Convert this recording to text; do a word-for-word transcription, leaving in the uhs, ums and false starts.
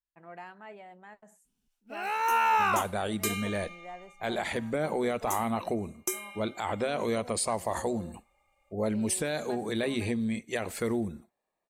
panorama y además بعد عيد الميلاد الأحباء يتعانقون والأعداء يتصافحون والمساء إليهم يغفرون.